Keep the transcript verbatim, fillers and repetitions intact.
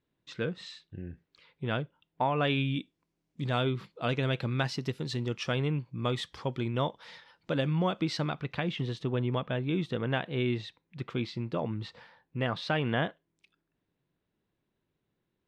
useless. Mm. You know, are they, you know, are they going to make a massive difference in your training? Most probably not. But there might be some applications as to when you might be able to use them, and that is decreasing D O M S. Now, saying that,